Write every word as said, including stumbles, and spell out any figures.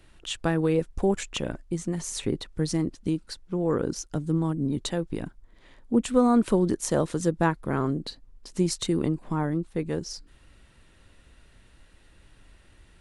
which by way of portraiture is necessary to present the explorers of the modern utopia, which will unfold itself as a background to these two inquiring figures.